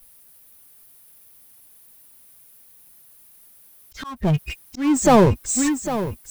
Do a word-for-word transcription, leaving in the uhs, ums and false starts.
Topic: Results. Results.